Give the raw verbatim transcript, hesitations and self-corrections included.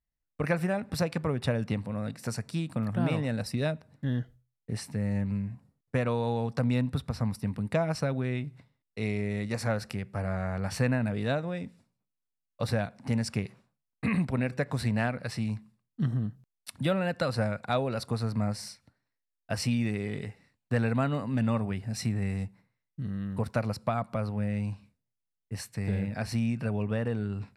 Porque al final, pues hay que aprovechar el tiempo, ¿no? De que estás aquí con la claro. familia, en la ciudad. Mm. Este... Pero también, pues, pasamos tiempo en casa, güey. Eh, ya sabes que para la cena de Navidad, güey... O sea, tienes que ponerte a cocinar así. Uh-huh. Yo, la neta, o sea, hago las cosas más así de... Del hermano menor, güey. Así de mm. cortar las papas, güey. Este... Sí. Así, revolver el...